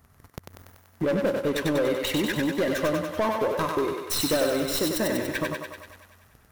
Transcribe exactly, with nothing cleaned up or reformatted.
原本被称为平城电川花火大会，取代为现在名称。